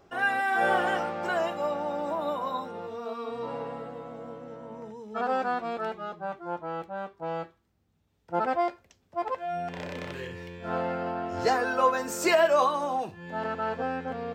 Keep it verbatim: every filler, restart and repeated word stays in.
Ya lo vencieron